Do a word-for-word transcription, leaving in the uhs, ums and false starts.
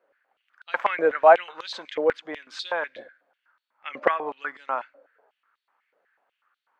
I find that if I don't listen to what's being said, I'm probably gonna